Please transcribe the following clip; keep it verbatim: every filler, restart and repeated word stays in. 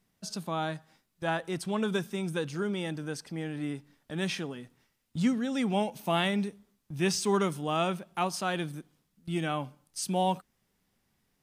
testify that it's one of the things that drew me into this community initially. You really won't find this sort of love outside of, you know, small